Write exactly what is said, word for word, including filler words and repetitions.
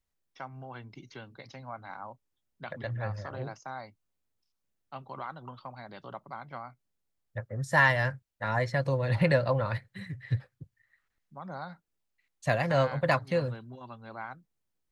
Trong mô hình thị trường cạnh tranh hoàn hảo, đặc Cạnh tranh điểm hoàn nào sau đây hảo. là sai? Ông có đoán được luôn không hay là để tôi đọc đáp án cho? Đặc điểm sai hả? Trời sao tôi mà đoán được ông nội? Đoán được á. Sao đoán được, ông A. phải Có đọc nhiều chứ. người mua và người bán.